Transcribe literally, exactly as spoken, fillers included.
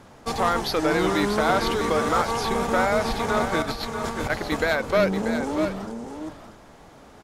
time so that it would be faster, but not too fast, you know, because that could be bad. But, but